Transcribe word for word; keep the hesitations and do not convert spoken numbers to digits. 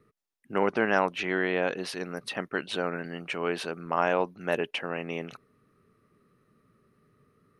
Northern Algeria is in the temperate zone and enjoys a mild Mediterranean climate.